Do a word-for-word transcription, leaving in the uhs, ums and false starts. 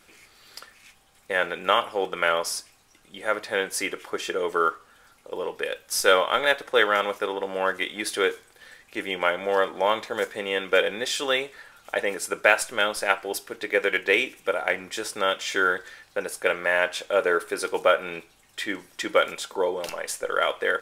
and not hold the mouse, you have a tendency to push it over a little bit. So I'm going to have to play around with it a little more, get used to it, give you my more long-term opinion, but initially I think it's the best mouse Apple's put together to date, but I'm just not sure that it's going to match other physical button two two button scroll wheel mice that are out there.